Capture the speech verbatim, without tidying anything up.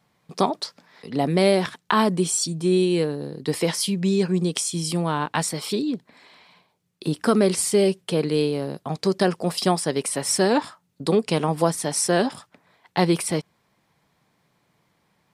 contente. La mère a décidé euh, de faire subir une excision à, à sa fille. Et comme elle sait qu'elle est euh, en totale confiance avec sa sœur, donc elle envoie sa sœur avec sa